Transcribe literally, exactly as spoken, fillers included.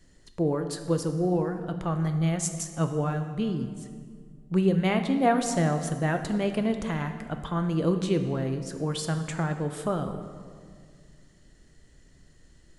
Sports was a war upon the nests of wild bees. We imagined ourselves about to make an attack upon the Ojibways or some tribal foe.